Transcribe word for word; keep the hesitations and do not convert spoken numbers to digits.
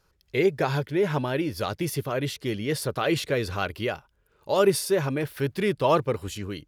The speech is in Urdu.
ایک گاہک نے ہماری ذاتی سفارش کے لیے ستائش کا اظہار کیا اور اس سے ہمیں فطری طور پر خوشی ہوئی۔